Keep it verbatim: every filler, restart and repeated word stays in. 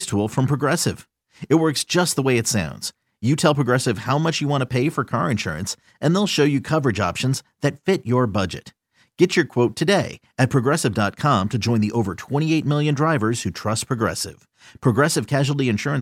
tool from Progressive. It works just the way it sounds. You tell Progressive how much you want to pay for car insurance, and they'll show you coverage options that fit your budget. Get your quote today at Progressive dot com to join the over twenty-eight million drivers who trust Progressive. Progressive Casualty Insurance